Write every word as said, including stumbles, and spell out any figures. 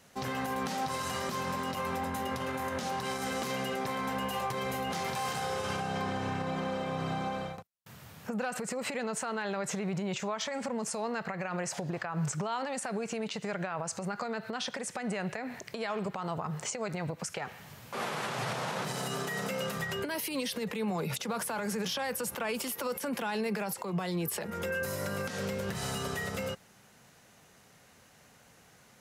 Здравствуйте! В эфире национального телевидения Чувашия информационная программа «Республика». С главными событиями четверга вас познакомят наши корреспонденты и я, Ольга Панова. Сегодня в выпуске. На финишной прямой в Чебоксарах завершается строительство центральной городской больницы.